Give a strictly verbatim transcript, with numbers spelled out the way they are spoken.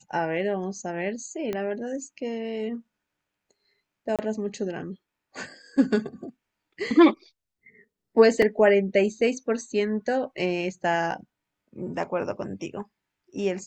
A ver, vamos a ver. Sí, la verdad es que te ahorras mucho drama. Pues el cuarenta y seis por ciento eh, está de acuerdo contigo y el